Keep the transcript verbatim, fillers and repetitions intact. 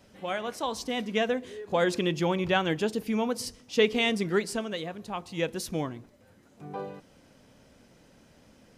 Choir, let's all stand together. Choir's going to join you down there in just a few moments. Shake hands and greet someone that you haven't talked to yet this morning.